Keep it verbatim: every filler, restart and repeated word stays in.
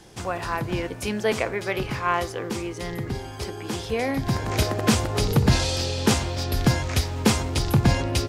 what have you. It seems like everybody has a reason to be here.